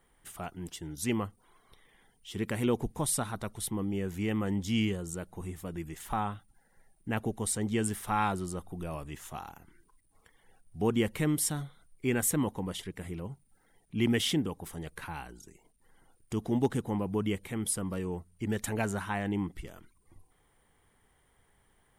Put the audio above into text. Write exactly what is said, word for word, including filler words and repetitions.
nchi nzima. Shirika hilo kukosa hata kusimamia vyema njia za kuhifadhi vifaa na kukosa njia zifaazo za kugawa vifaa. Bodi ya KEMSA inasema kwamba shirika hilo limeshindwa kufanya kazi. Tukumbuke kwamba bodi ya KEMSA ambayo imetangaza haya ni mpya.